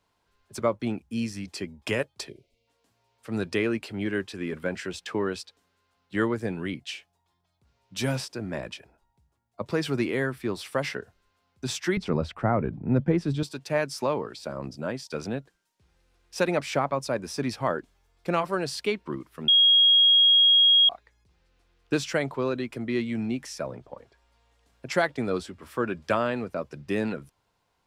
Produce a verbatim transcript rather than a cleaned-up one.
It's about being easy to get to. From the daily commuter to the adventurous tourist, you're within reach. Just imagine a place where the air feels fresher, the streets are less crowded, and the pace is just a tad slower. Sounds nice, doesn't it? Setting up shop outside the city's heart can offer an escape route from the block. This tranquility can be a unique selling point, attracting those who prefer to dine without the din of